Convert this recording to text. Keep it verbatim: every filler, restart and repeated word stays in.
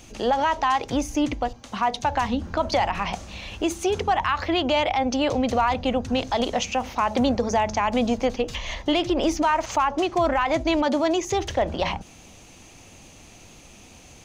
लगातार इस सीट पर भाजपा का ही कब्जा रहा है। इस सीट पर आखिरी गैर एनडीए उम्मीदवार के रूप में अली अशरफ फातमी दो हज़ार चार में जीते थे, लेकिन इस बार फातमी को राजद ने मधुबनी शिफ्ट कर दिया है।